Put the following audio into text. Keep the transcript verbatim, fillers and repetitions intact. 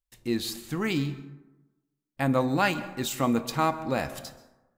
is three, and the light is from the top left.